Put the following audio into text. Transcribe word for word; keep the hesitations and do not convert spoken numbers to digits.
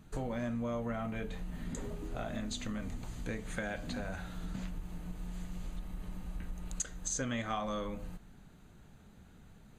full and well-rounded uh, instrument, big fat uh, semi-hollow